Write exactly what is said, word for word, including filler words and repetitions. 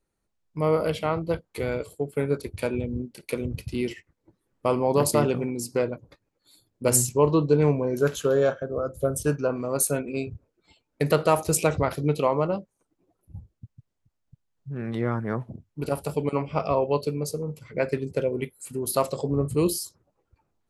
ما بقاش عندك آه، خوف ان انت تتكلم تتكلم كتير، فالموضوع اكيد سهل اه. بالنسبة لك. بس مم. برضو الدنيا مميزات شوية حلوة ادفانسد، لما مثلا ايه، انت بتعرف تسلك مع خدمة العملاء، مم، يعني اه. بتعرف تاخد منهم حق او باطل مثلا في حاجات اللي انت لو ليك فلوس تعرف تاخد منهم فلوس.